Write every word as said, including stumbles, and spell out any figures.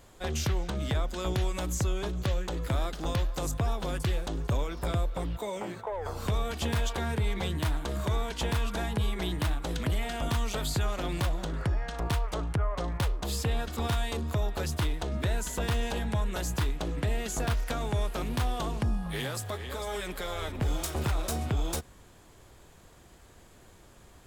Шум, я плыву над суетой, как лотос по воде, только покой. Хочешь, кори меня, хочешь, гони меня, мне уже все равно. Все твои колкости, без церемонности, бесят кого-то, но я спокоен, как будто